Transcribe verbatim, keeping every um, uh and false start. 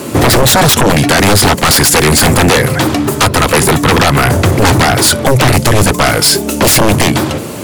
Defensoras Comunitarias La Paz Estéreo en Santander, a través del programa La Paz, un territorio de paz, S M T.